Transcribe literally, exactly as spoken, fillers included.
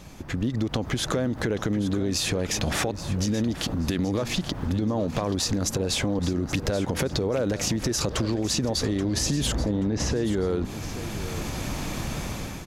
public, d'autant plus quand même que la commune de Grésy-sur-Aix est en forte dynamique démographique. Demain, on parle aussi d'installation de l'hôpital. En fait, voilà, l'activité sera toujours aussi dense. Et aussi, ce qu'on essaye